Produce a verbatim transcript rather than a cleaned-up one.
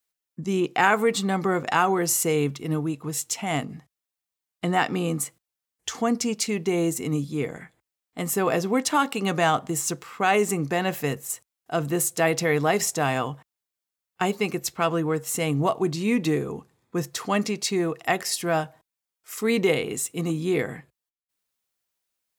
the average number of hours saved in a week was ten. And that means twenty-two days in a year. And so as we're talking about the surprising benefits of this dietary lifestyle, I think it's probably worth saying, what would you do with twenty-two extra free days in a year?